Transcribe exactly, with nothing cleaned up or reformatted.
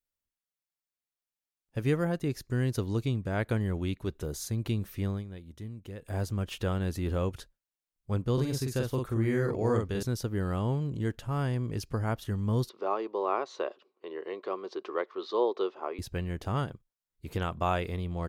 Have you ever had the experience of looking back on your week with the sinking feeling that you didn't get as much done as you'd hoped? When building a successful career or a business of your own, your time is perhaps your most valuable asset, and your income is a direct result of how you spend your time. You cannot buy any more